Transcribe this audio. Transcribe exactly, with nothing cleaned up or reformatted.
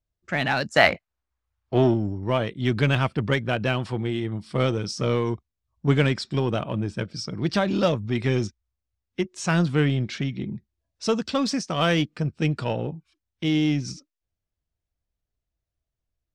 print, I would say. Oh, right. You're going to have to break that down for me even further. So we're going to explore that on this episode, which I love because it sounds very intriguing. So the closest I can think of is